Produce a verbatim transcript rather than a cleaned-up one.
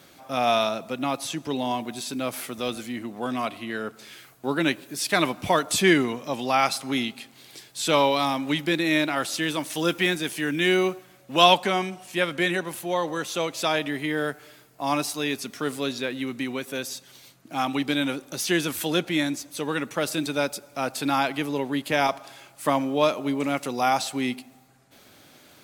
uh, but not super long, but just enough for those of you who were not here. We're going to, it's kind of a part two of last week. So um, we've been in our series on Philippians. If you're new, welcome. If you haven't been here before, we're so excited you're here. Honestly, it's a privilege that you would be with us. Um, we've been in a, a series of Philippians, so we're going to press into that uh, tonight. I'll give a little recap from what we went after last week.